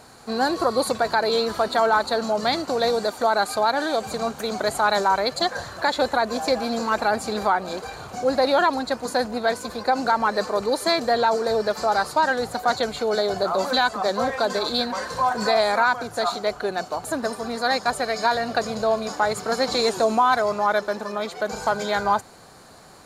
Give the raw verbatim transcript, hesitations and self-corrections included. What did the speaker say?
În produsul pe care ei îl făceau la acel moment, uleiul de floarea soarelui, obținut prin presare la rece, ca și o tradiție din inima Transilvaniei. Ulterior am început să diversificăm gama de produse, de la uleiul de floarea soarelui să facem și uleiul de dovleac, de nucă, de in, de rapiță și de cânepă. Suntem furnizori ai Case Regale încă din două mii paisprezece, este o mare onoare pentru noi și pentru familia noastră.